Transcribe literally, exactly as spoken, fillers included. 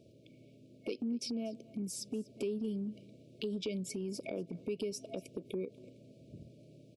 The internet and speed dating agencies are the biggest of the group.